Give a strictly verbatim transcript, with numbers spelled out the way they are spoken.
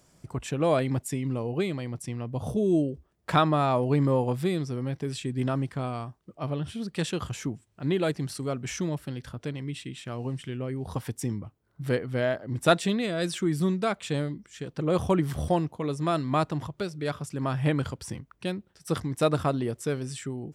בדיקות שלו, האם מציעים להורים, האם מציעים לבחור, כמה ההורים מעורבים, זה באמת איזושהי דינמיקה, אבל אני חושב שזה קשר חשוב. אני לא הייתי מסוגל בשום אופן להתחתן עם מישהי שההורים שלי לא היו חפצים בה. ו- ומצד שני, היה איזשהו איזון דק, ש- שאתה לא יכול לבחון כל הזמן מה אתה מחפש ביחס למה הם מחפשים, כן? אתה צריך מצד אחד לייצב איזשהו